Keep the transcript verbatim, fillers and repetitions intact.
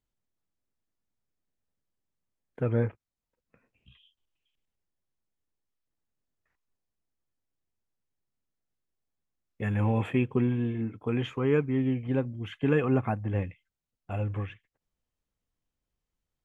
تمام. يعني هو في كل كل شويه بيجي يجي لك مشكله يقول لك عدلها لي على البروجكت.